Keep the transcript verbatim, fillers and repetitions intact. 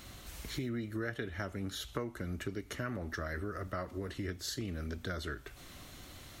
He regretted having spoken to the camel driver about what he had seen in the desert.